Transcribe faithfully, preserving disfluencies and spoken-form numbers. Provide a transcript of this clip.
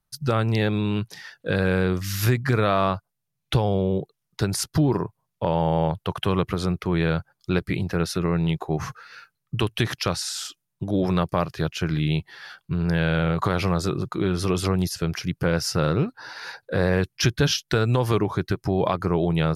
zdaniem wygra tą, ten spór o to, kto reprezentuje lepiej interesy rolników, dotychczas główna partia, czyli kojarzona z, z, z rolnictwem, czyli P S L, czy też te nowe ruchy typu Agrounia